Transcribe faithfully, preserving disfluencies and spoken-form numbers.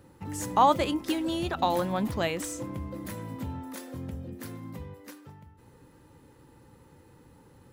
All the ink you need, all in one place.